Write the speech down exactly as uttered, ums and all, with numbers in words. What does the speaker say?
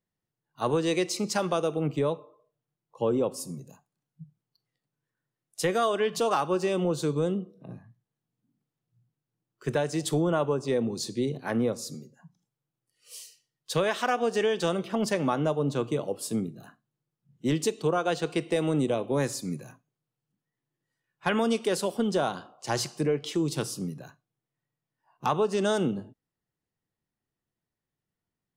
아버지에게 칭찬받아본 기억 거의 없습니다. 제가 어릴 적 아버지의 모습은 그다지 좋은 아버지의 모습이 아니었습니다. 저의 할아버지를 저는 평생 만나본 적이 없습니다. 일찍 돌아가셨기 때문이라고 했습니다. 할머니께서 혼자 자식들을 키우셨습니다. 아버지는